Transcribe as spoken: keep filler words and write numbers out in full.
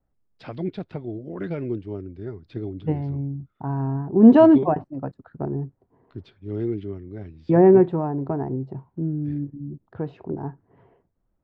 자동차 타고 오래 가는 건 좋아하는데요. 제가 운전해서. 네. 아, 운전을 그리고 좋아하시는 거죠, 그거는. 그렇죠. 여행을 좋아하는 건 아니죠. 여행을 좋아하는 건 아니죠. 네. 음, 그러시구나.